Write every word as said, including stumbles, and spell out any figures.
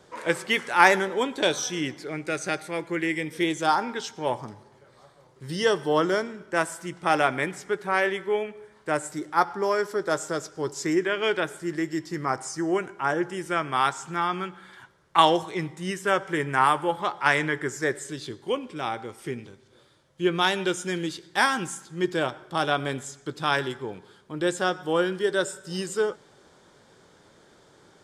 Es gibt einen Unterschied, und das hat Frau Kollegin Faeser angesprochen. Wir wollen, dass die Parlamentsbeteiligung, dass die Abläufe, dass das Prozedere, dass die Legitimation all dieser Maßnahmen auch in dieser Plenarwoche eine gesetzliche Grundlage findet. Wir meinen das nämlich ernst mit der Parlamentsbeteiligung. Und deshalb wollen wir, dass diese